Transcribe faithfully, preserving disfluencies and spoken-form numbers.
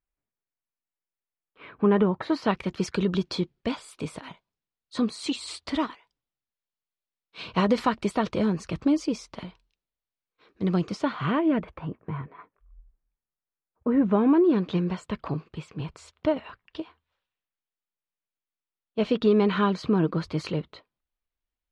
Hon hade också sagt att vi skulle bli typ bästisar, som systrar. Jag hade faktiskt alltid önskat mig en syster. Men det var inte så här jag hade tänkt med henne. Och hur var man egentligen bästa kompis med ett spöke? Jag fick i mig en halv smörgås till slut.